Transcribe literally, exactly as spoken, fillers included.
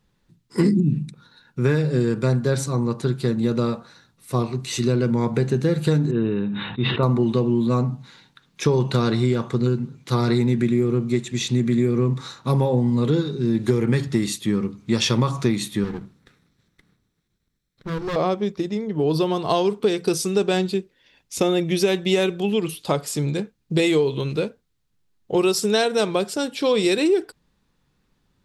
Ve e, ben ders anlatırken ya da farklı kişilerle muhabbet ederken e, İstanbul'da bulunan çoğu tarihi yapının tarihini biliyorum, geçmişini biliyorum ama onları e, görmek de istiyorum, yaşamak da istiyorum. Vallahi abi dediğim gibi o zaman Avrupa yakasında bence sana güzel bir yer buluruz Taksim'de, Beyoğlu'nda. Orası nereden baksan çoğu yere yakın.